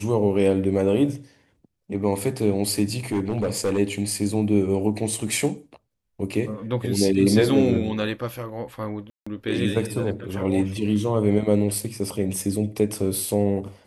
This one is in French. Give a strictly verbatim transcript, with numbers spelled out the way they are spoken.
joueur au Real de Madrid. Et ben en fait, euh, on s'est dit que bon, bah, ça allait être une saison de reconstruction. OK? Et Euh, Donc une, on une allait même. saison où on euh, n'allait pas faire grand, enfin où le P S G n'allait Exactement. pas faire Genre, les grand-chose. dirigeants avaient même annoncé que ça serait une saison peut-être sans,